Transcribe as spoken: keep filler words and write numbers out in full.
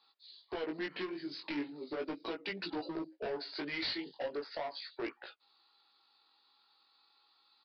parameter his game, whether cutting to the hoop or finishing on the fast break.